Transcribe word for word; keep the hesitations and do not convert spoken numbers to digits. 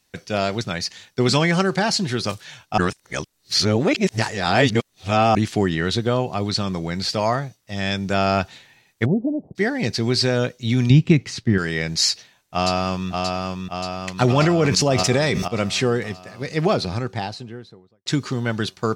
but uh, it was nice. There was only one hundred passengers, though. Uh, so we yeah, yeah, I know. Uh, four years ago, I was on the Windstar, and uh, it was an experience. It was a unique experience. Um, um, um, I wonder what it's like today, but I'm sure it, it was one hundred passengers. So it was like two crew members per